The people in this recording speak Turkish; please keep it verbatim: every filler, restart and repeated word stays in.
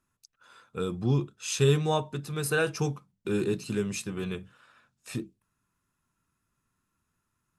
E, bu şey muhabbeti mesela çok e, etkilemişti beni. Fi-